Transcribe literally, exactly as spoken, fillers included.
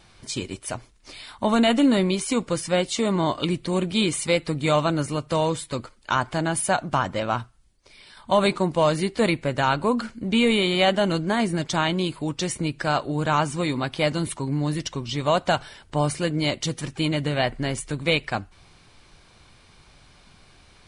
ćirilica. Ovo nedeljnu emisiju posvećujemo liturgiji svetog Jovana Zlatoustog, Atanasa Badeva. Ovaj kompozitor i pedagog bio je jedan od najznačajnijih učesnika u razvoju makedonskog muzičkog života poslednje četvrtine devetnaestog veka.